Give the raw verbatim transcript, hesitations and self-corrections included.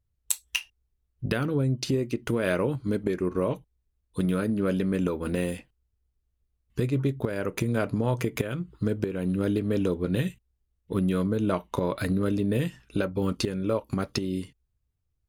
Dano weng tye ki twero me bedo rok onyo anywali me lobone. Pe gibi kwero ki ngat mo keken me bedo anywali me lobone onyo me loko anywaline labongo tyen lok matir.